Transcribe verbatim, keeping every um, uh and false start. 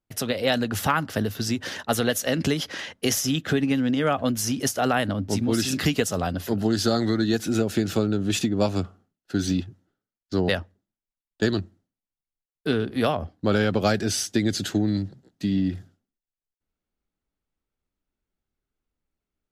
sogar eher eine Gefahrenquelle für sie. Also letztendlich ist sie Königin Rhaenyra und sie ist alleine und obwohl sie muss ich, diesen Krieg jetzt alleine führen. Obwohl ich sagen würde, jetzt ist er auf jeden Fall eine wichtige Waffe für sie. So. Ja. Daemon. Äh, ja. Weil er ja bereit ist, Dinge zu tun, die